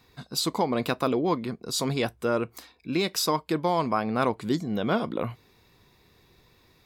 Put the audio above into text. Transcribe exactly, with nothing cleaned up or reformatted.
så kommer en katalog som heter Leksaker, barnvagnar och vinemöbler.